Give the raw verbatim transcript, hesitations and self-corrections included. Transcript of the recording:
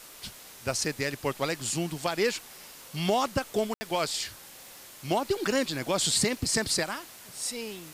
da C D L Porto Alegre, Zoom do varejo. Moda como negócio. Moda é um grande negócio, sempre, sempre será? Sim,